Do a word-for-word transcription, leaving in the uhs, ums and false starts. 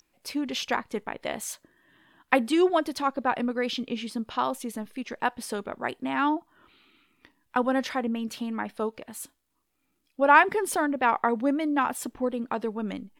too distracted by this. I do want to talk about immigration issues and policies in a future episode, but right now, I want to try to maintain my focus. What I'm concerned about are women not supporting other women.